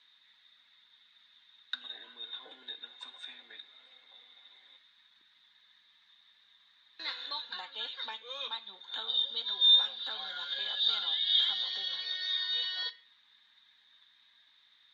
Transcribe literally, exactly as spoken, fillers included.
Mà em mời lâu em nhận phân phê mình là cái ban ban hụt tơ bên hụt ban tơ người là cái ấp bên đó tham là tên là